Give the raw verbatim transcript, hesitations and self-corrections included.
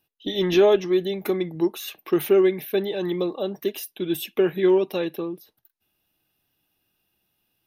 He enjoyed reading comic books, preferring funny animal antics to the superhero titles.